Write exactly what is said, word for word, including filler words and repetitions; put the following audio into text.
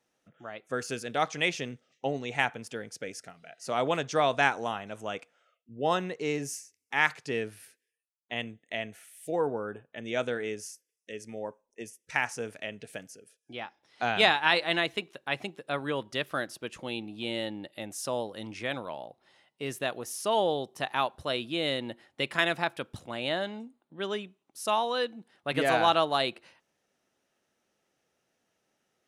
Right. Versus indoctrination only happens during space combat. So I want to draw that line of like one is active and and forward, and the other is is more is passive and defensive. Yeah. Um, yeah, I and I think th- I think a real difference between yin and soul in general is that with soul, to outplay yin, they kind of have to plan really solid. Like it's yeah. a lot of like